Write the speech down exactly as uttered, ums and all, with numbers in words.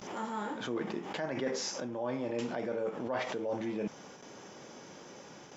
Uh-huh. So it, it kind of gets annoying, and then I gotta rush the laundry then.